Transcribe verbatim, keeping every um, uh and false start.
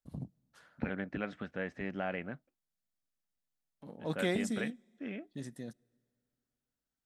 Realmente la respuesta de este es la arena. O- Ok, Está sí. siempre. Sí. Sí, sí tienes.